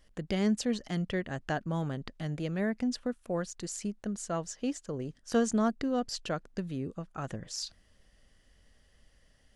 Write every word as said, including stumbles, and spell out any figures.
The dancers entered at that moment, and the Americans were forced to seat themselves hastily so as not to obstruct the view of others.